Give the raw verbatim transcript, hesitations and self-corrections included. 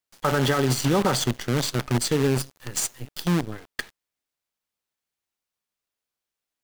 Patanjali's Yoga Sutras are considered as a key work.